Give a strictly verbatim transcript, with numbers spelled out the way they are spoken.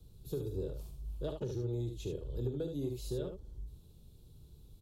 Tebda aqjun yečča, lmal yeksa.